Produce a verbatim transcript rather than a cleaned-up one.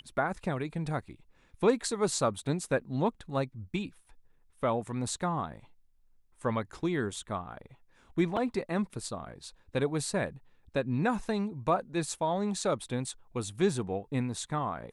Spath County, Kentucky. Flakes of a substance that looked like beef fell from the sky. From a clear sky. We'd like to emphasize that it was said that nothing but this falling substance was visible in the sky.